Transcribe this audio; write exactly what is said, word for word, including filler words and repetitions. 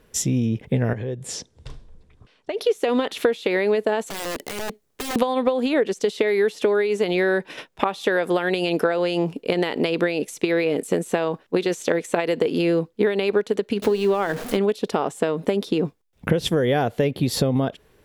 see in our hoods. Thank you so much for sharing with us and, and being vulnerable here just to share your stories and your posture of learning and growing in that neighboring experience. And so we just are excited that you, you're a neighbor to the people you are in Wichita. So thank you. Christopher, yeah, thank you so much.